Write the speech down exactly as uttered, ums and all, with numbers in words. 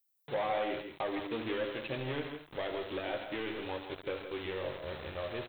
Why are we still here after ten years? Why was last year the most successful year in our history?